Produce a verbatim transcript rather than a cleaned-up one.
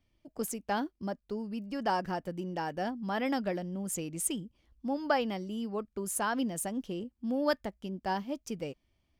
ಕುಸಿತ ಮತ್ತು ವಿದ್ಯುದಾಘಾತದಿಂದಾದ ಮರಣಗಳನ್ನೂ ಸೇರಿಸಿ ಮುಂಬೈನಲ್ಲಿ ಒಟ್ಟು ಸಾವಿನ ಸಂಖ್ಯೆ ಮೂವತ್ತಕ್ಕಿಂತ ಹೆಚ್ಚಿದೆ.